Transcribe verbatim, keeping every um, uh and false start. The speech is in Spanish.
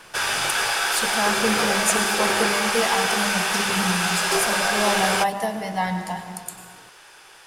Su trabajo influenció fuertemente a otros escritos hindúes, sobre todo al Advaita Vedanta.